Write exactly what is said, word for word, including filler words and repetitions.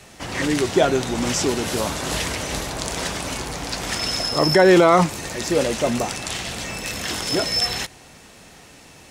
Ano yung kaya doon woman so the door. Ab kaya la. I see when I come back. Yep.